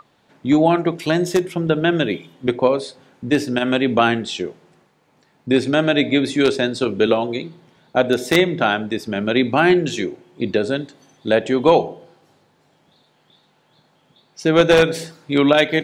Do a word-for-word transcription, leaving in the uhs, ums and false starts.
You want to cleanse it from the memory because this memory binds you. This memory gives you a sense of belonging. At the same time, this memory binds you, it doesn't let you go. So whether you like it